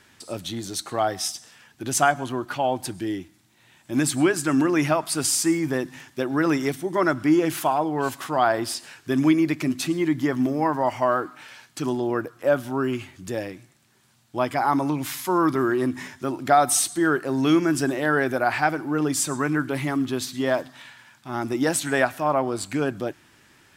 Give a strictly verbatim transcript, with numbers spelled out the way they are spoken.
of Jesus Christ. The disciples were called to be. And this wisdom really helps us see that, that really if we're going to be a follower of Christ, then we need to continue to give more of our heart to the Lord every day. Like I'm a little further in the, God's Spirit illumines an area that I haven't really surrendered to Him just yet. Um, that yesterday I thought I was good, but